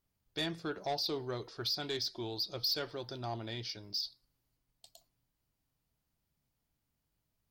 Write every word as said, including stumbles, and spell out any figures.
Bamford also wrote for Sunday schools of several denominations.